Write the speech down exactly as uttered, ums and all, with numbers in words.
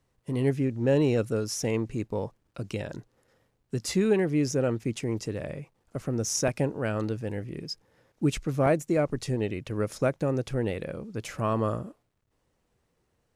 and interviewed many of those same people again. The two interviews that I'm featuring today are from the second round of interviews, which provides the opportunity to reflect on the tornado, the trauma,